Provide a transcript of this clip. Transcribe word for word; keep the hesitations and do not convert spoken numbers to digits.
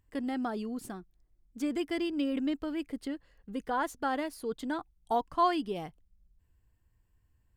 कन्नै मायूस आं, जेह्दे करी नेड़मे भविक्ख च विकास बारै सोचना औखा होई गेआ ऐ।